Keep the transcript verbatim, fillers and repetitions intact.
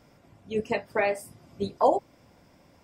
You can press the O